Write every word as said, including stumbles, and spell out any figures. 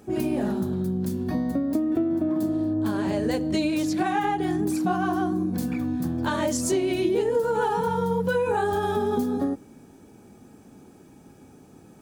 me up. I let these curtains fall. I see you over all.